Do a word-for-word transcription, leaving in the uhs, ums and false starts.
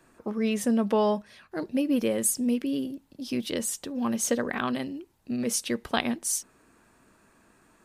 reasonable, or maybe it is. Maybe you just want to sit around and mist your plants.